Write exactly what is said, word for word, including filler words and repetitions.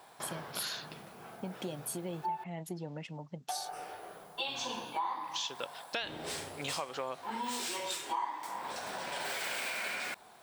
先先点击了一下，看看自己有没有什么问题。是的，但你好比说，